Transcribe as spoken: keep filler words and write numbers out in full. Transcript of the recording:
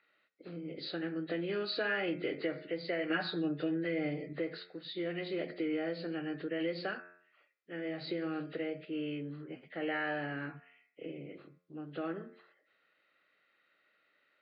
eh, zona montañosa y te, te ofrece además un montón de, de excursiones y de actividades en la naturaleza, navegación, trekking, escalada, eh, un montón.